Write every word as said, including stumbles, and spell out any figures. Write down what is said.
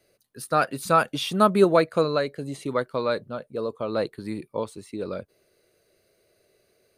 It's not. It's not. It should not be a white color light because you see white color light, not yellow color light because you also see the light.